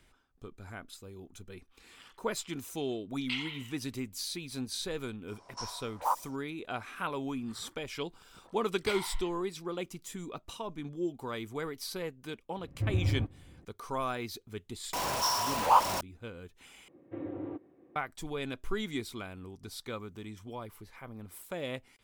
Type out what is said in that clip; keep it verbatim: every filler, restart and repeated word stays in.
but perhaps they ought to be. Question four. We revisited season seven of episode three, a Halloween special. One of the ghost stories related to a pub in Wargrave where it said that on occasion the cries of a distressed woman can be heard. Back to when a previous landlord discovered that his wife was having an affair